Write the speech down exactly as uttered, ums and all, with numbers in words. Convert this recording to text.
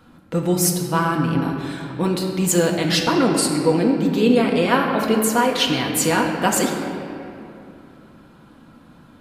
bewusst wahrnehme. Und diese Entspannungsübungen, die gehen ja eher auf den Zweitschmerz, ja, dass ich